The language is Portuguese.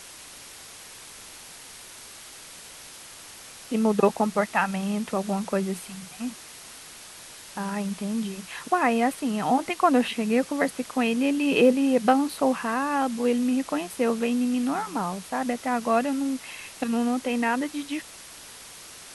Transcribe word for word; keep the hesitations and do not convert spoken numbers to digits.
Se mudou o comportamento, alguma coisa assim, né? Ah, entendi. Uai, assim, ontem quando eu cheguei, eu conversei com ele, ele, ele balançou o rabo, ele me reconheceu, veio em mim normal, sabe? Até agora eu não, eu não notei nada de